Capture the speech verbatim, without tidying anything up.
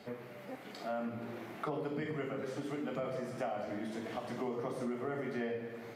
um, called The Big River. This was written about his dad, who used to have to go across the river every day